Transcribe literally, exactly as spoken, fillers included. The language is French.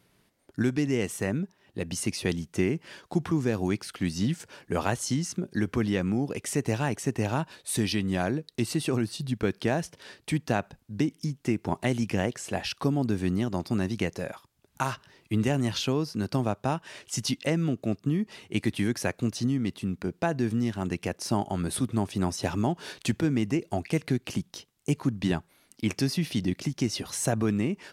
Le B D S M, la bisexualité, couple ouvert ou exclusif, le racisme, le polyamour, et cetera, et cetera. C'est génial et c'est sur le site du podcast. Tu tapes bit.ly slash comment devenir dans ton navigateur. Ah, une dernière chose, ne t'en va pas, si tu aimes mon contenu et que tu veux que ça continue mais tu ne peux pas devenir un des quatre cents en me soutenant financièrement, tu peux m'aider en quelques clics. Écoute bien. Il te suffit de cliquer sur « S'abonner »